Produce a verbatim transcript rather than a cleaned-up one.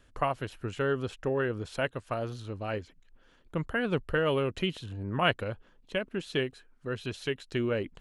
Prophets preserve the story of the sacrifices of Isaac. Compare the parallel teachings in Micah chapter six, verses six to eight.